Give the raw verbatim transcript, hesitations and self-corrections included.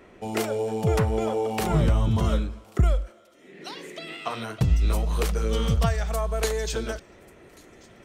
يا مان أنا نوخذ طايح رابريش